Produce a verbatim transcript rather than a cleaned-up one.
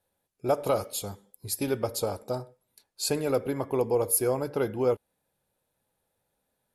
La traccia, in stile bachata, segna la prima collaborazione tra i due artisti.